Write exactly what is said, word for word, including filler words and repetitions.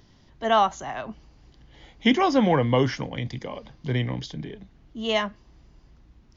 But also... He draws a more emotional anti-god than Ian Ormston did. Yeah.